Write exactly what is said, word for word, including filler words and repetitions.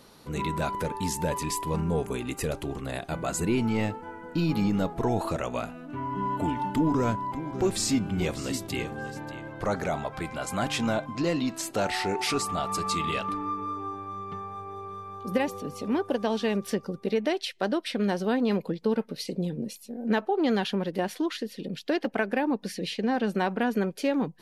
Редактор издательства «Новое литературное обозрение» Ирина Прохорова. Культура повседневности. Программа предназначена для лиц старше шестнадцати лет. Здравствуйте. Мы продолжаем цикл передач под общим названием «Культура повседневности». Напомню нашим радиослушателям, что эта программа посвящена разнообразным темам,